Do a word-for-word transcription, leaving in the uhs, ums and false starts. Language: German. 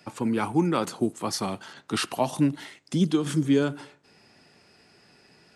vom Jahrhundert Hochwasser gesprochen. Die dürfen wir